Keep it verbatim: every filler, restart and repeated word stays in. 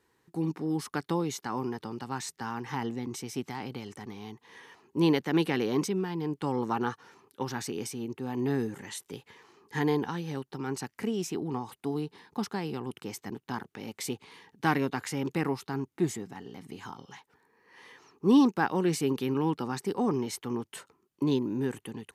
Kun puuska toista onnetonta vastaan hälvensi sitä edeltäneen, niin että mikäli ensimmäinen tolvana osasi esiintyä nöyrästi, hänen aiheuttamansa kriisi unohtui, koska ei ollut kestänyt tarpeeksi tarjotakseen perustan pysyvälle vihalle. Niinpä olisinkin luultavasti onnistunut, niin myrtynyt